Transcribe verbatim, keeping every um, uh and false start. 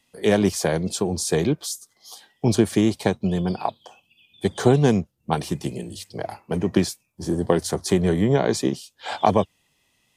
ehrlich sein zu uns selbst. Unsere Fähigkeiten nehmen ab. Wir können manche Dinge nicht mehr. Ich meine, du bist, ich habe bald gesagt, zehn Jahre jünger als ich, aber